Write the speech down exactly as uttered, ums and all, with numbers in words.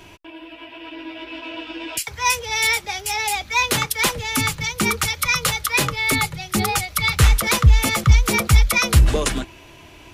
Boss man.